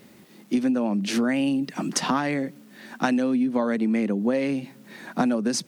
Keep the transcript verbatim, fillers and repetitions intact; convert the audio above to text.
Even though I'm drained, I'm tired, I know you've already made a way. I know this